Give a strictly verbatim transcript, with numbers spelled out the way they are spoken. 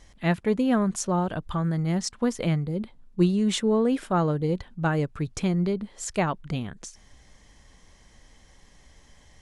After the onslaught upon the nest was ended, we usually followed it by a pretended scalp dance.